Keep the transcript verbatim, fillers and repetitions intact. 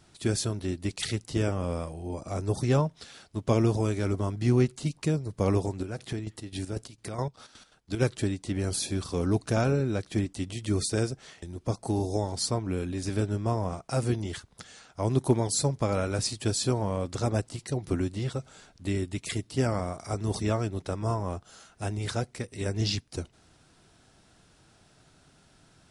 situation des, des chrétiens euh, au, en Orient. Nous parlerons également bioéthique, nous parlerons de l'actualité du Vatican, de l'actualité bien sûr locale, l'actualité du diocèse, et nous parcourrons ensemble les événements à venir. Alors nous commençons par la, la situation euh, dramatique, on peut le dire, des, des chrétiens en Orient et notamment euh, en Irak et en Égypte.